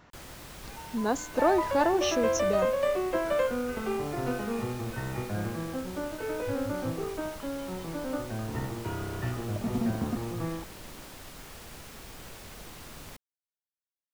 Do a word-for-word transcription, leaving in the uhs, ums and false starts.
Настрой хороший у тебя.